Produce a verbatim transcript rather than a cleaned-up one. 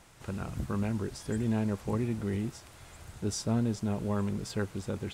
enough. Remember, it's thirty-nine or forty degrees. The sun is not warming the surface of their